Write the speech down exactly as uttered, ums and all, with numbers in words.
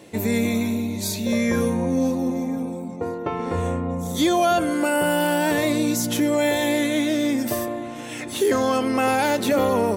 This you, you are my strength, you are my joy.